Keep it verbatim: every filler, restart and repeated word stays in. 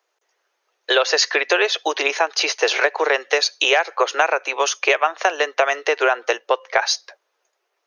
Los escritores utilizan chistes recurrentes y arcos narrativos que avanzan lentamente durante el podcast.